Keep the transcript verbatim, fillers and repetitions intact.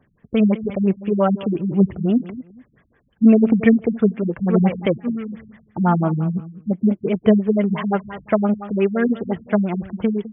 thing that you feel like you eat with meat. I mean, if you drink this with like having a steak, um, it, it doesn't have strong flavors, a strong aftertaste.